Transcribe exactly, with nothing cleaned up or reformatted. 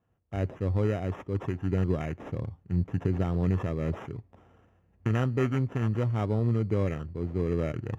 قطره‌های اشکا چکیدن رو عکس‌ها. این تیک زمانش عوض شد. اینم بگیم که اینجا هوامونو دارن. باز دوره برگشت.